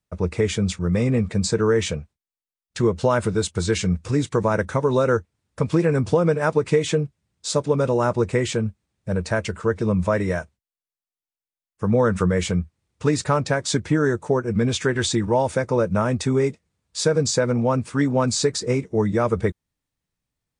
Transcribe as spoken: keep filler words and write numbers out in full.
Applications remain in consideration. To apply for this position, please provide a cover letter, complete an employment application, supplemental application, and attach a curriculum vitae. For more information, please contact Superior Court Administrator C. Rolf Eckel at nine two eight, seven seven one, three one six eight or Yavapai.